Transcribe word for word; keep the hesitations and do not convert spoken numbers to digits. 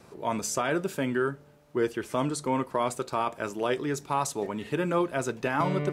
on the side of the finger with your thumb just going across the top as lightly as possible. When you hit a note as a down with the